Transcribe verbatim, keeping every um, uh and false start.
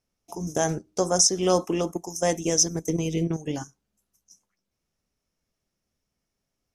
στέκουνταν το Βασιλόπουλο που κουβέντιαζε με την Ειρηνούλα.